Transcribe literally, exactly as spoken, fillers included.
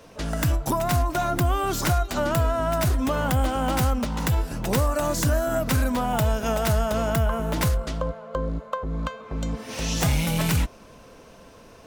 Қолдан ұшқан арман оралшы бір маған.